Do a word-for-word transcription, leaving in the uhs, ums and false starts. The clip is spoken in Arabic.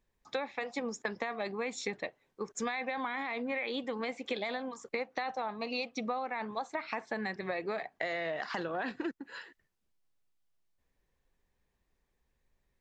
تحفة، أنتِ مستمتعة بأجواء الشتا، وبتسمعي بقى معاها أمير عيد وماسك الآلة الموسيقية بتاعته وعمّال يدّي power على المسرح، حاسة إنها هتبقى أجواء آآ حلوة.